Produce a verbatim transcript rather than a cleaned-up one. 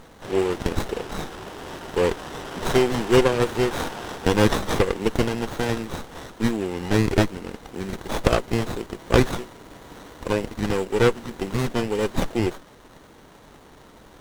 or distance. But until we realize this and actually start looking into things, we will remain ignorant. We need to stop being so divisive. Um, you know, whatever you believe in, whatever school